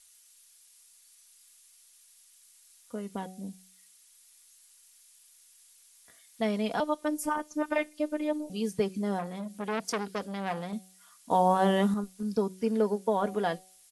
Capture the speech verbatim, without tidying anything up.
कोई बात नहीं। नहीं नहीं, अब अपन साथ में बैठ के बढ़िया मूवीज देखने वाले हैं, बढ़िया चिल करने वाले हैं। और हम दो तीन लोगों को और बुला